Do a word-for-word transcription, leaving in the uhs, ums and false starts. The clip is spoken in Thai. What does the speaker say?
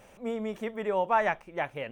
มีมีคลิปวิดีโอป่ะอยากอยากเห็น